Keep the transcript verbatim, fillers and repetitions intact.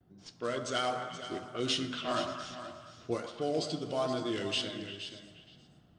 and spreads out with ocean currents, where it falls to the bottom of the ocean